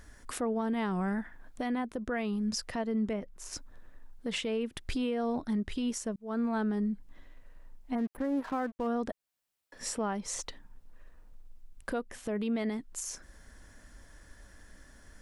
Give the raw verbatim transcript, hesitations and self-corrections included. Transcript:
for one hour, then add the brains cut in bits, the shaved peel and piece of one lemon, and three hard-boiled eggs sliced. Cook thirty minutes.